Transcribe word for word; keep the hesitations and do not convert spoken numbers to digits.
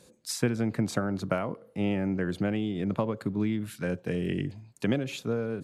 citizen concerns about, and there's many in the public who believe that they diminish the